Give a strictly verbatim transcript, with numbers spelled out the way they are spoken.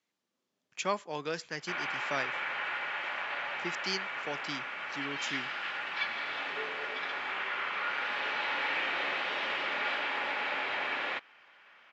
twelve August nineteen eighty-five, fifteen forty oh three.